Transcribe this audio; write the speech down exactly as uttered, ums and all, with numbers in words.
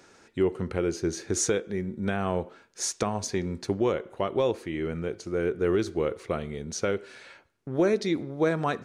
your competitors is certainly now starting to work quite well for you, and that there, there is work flowing in. So where do you, where might